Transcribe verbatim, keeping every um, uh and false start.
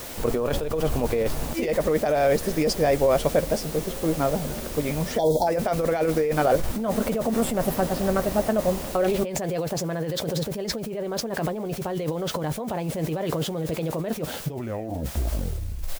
porque o resto de cousas como que... Sí, hai que aproveitar estes días que hai boas ofertas, entonces pois nada, collín un xa adiantando regalos de Nadal. No, porque yo compro si me hace falta, si no me hace falta no compro. Ahora mismo en Santiago esta semana de descuentos especiales coincide además con la campaña municipal de bonos corazón para incentivar el consumo del pequeño comercio. Doble ahorro.